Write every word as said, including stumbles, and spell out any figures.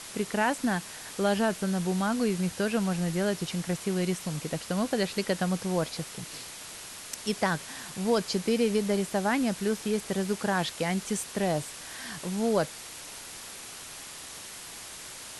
прекрасно ложатся на бумагу, из них тоже можно делать очень красивые рисунки. Так что мы подошли к этому творчески. Итак, вот четыре вида рисования, плюс есть разукрашки, антистресс. Вот.